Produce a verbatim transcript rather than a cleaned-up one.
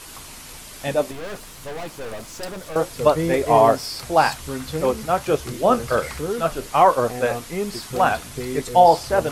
And of the Earth, the light, there are seven Earths, so but they are flat. Sprinting. So it's not just one Earth, true. It's not just our Earth and that is flat, it's all seven